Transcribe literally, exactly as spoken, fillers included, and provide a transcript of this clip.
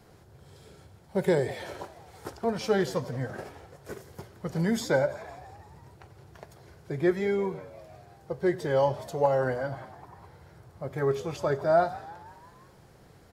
Okay, I want to show you something here. With the new set, they give you a pigtail to wire in, okay, which looks like that.